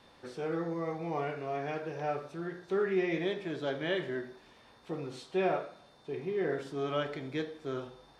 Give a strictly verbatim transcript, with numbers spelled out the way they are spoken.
I set her where I wanted. Now I had to have thirty-eight inches I measured from the step to here so that I can get the